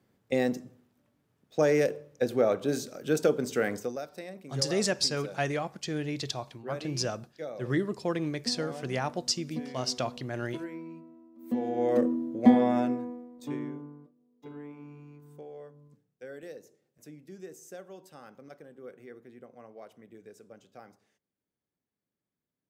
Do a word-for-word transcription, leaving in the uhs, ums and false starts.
and play it as well, just just open strings. The left hand can On go today's episode, I had the opportunity to talk to Martin Ready, Zub, go. the re-recording mixer one, for the Apple T V two, Plus documentary. Three, four, one, two, three, four. There it is. And so you do this several times. I'm not going to do it here because you don't want to watch me do this a bunch of times.